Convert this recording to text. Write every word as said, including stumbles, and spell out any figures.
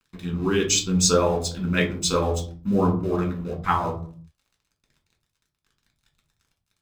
to enrich themselves and to make themselves more important and more powerful.